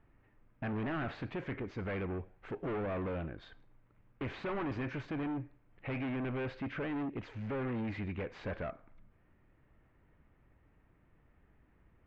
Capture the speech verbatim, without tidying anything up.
And we now have certificates available for all our learners. If someone is interested in Hager University training, it's very easy to get set up.